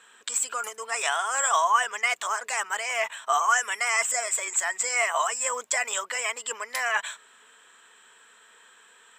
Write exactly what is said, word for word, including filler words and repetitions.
किसी को नहीं दूंगा यार। ओए मन्ना थोर का हमारे, ओए मन्ना ऐसे वैसे इंसान से, ओए ये ऊंचा नहीं होगा यानी कि मन्ना